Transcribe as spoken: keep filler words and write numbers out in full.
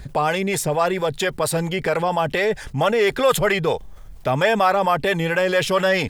પાણીની સવારી વચ્ચે પસંદગી કરવા માટે મને એકલો છોડી દો. તમે મારા માટે નિર્ણય લેશો નહીં.